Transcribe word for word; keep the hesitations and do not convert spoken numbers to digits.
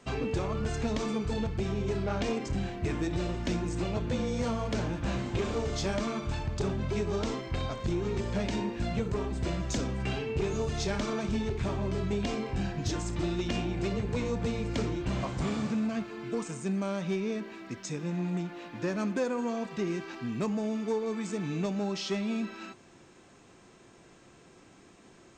When darkness comes, I'm gonna be a light. Every little thing's gonna be alright. Ghetto child, don't give up. I feel your pain, your road's been tough. Ghetto child, I hear you calling me. Just believe and you will be free. All through the night, voices in my head, they're telling me that I'm better off dead. No more worries and no more shame.